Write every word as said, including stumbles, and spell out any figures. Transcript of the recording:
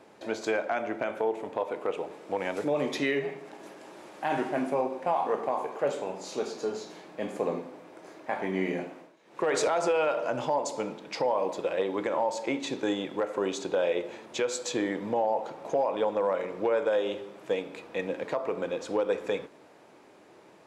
Mister Andrew Penfold from Parfitt Creswell. Morning, Andrew. Morning to you. Andrew Penfold, partner of Parfitt Creswell Solicitors in Fulham. Happy New Year. Great, so as an enhancement trial today, we're going to ask each of the referees today just to mark quietly on their own where they think, in a couple of minutes, where they think